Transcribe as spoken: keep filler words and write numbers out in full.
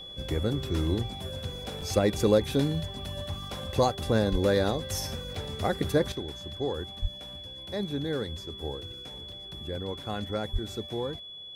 given to site selection, plot plan layouts, architectural support, engineering support, general contractor support,